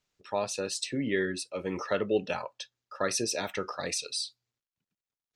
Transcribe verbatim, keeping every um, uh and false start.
process two years of incredible doubt, crisis after crisis.